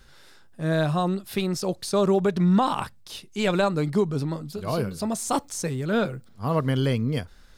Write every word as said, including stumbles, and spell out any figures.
Eh, han finns också, Robert Mack är väl ändå en gubbe som, ja, som, ja, ja. som har satt sig, eller hur? Han har varit med länge.